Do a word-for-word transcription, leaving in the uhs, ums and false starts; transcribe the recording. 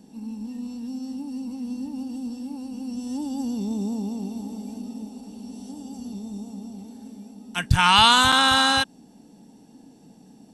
अठारह